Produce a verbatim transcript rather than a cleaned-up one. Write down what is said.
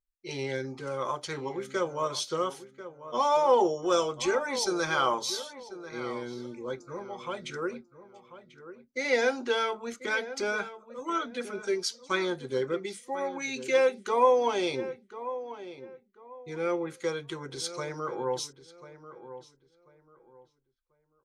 And uh, I'll tell you what, we've got a lot of stuff. Oh, well, Jerry's in the house. And like normal, hi, Jerry. And uh, we've got uh, a lot of different things planned today. But before we get going, you know, we've got to do a disclaimer or else.